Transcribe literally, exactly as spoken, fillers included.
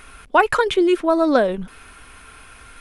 Why can't you live well alone?